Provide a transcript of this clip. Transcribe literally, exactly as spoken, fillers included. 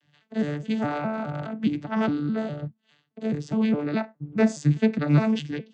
فيها بيتعمل سوي ولا لأ، بس الفكرة إنها مش لاقي.